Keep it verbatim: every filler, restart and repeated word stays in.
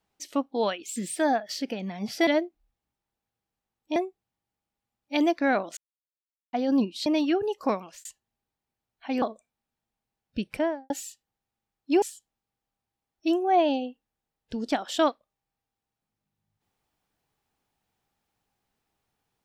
for boys. 紫色是给男生。And, and the girls. 还有女生的 unicorns. 还有 because, use, 因为独角兽。